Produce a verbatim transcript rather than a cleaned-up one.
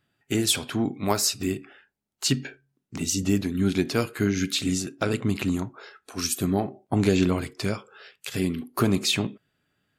Et surtout, moi, c'est des types, des idées de newsletter que j'utilise avec mes clients pour justement engager leurs lecteurs, créer une connexion